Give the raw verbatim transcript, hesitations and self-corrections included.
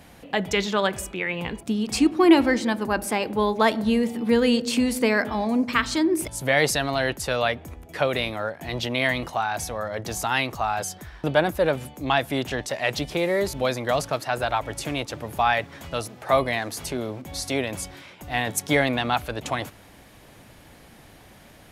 a digital experience. The two point oh version of the website will let youth really choose their own passions. It's very similar to like coding or engineering class or a design class. The benefit of My Future to educators, Boys and Girls Clubs has that opportunity to provide those programs to students, and it's gearing them up for the twenty